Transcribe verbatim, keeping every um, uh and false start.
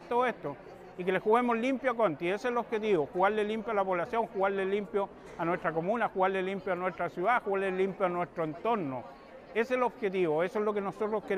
todo esto y que le juguemos limpio a Conti. Ese es el objetivo, jugarle limpio a la población, jugarle limpio a nuestra comuna, jugarle limpio a nuestra ciudad, jugarle limpio a nuestro entorno. Ese es el objetivo, eso es lo que nosotros queremos.